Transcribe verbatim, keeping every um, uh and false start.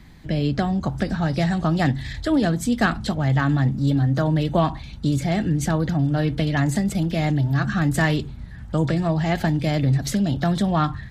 被當局迫害嘅香港人將會有資格作為難民移民到美國，而且唔受同類避難申請嘅名額限制。魯比奧喺一份嘅聯合聲明當中話，